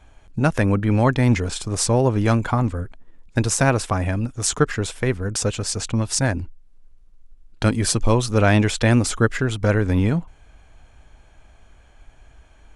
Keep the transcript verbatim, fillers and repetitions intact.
Nothing would be more dangerous to the soul of a young convert than to satisfy him that the Scriptures favored such a system of sin. Don't you suppose that I understand the Scriptures better than you?